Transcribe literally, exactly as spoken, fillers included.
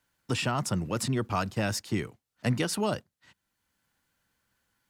The shots on what's in your podcast queue. And guess what?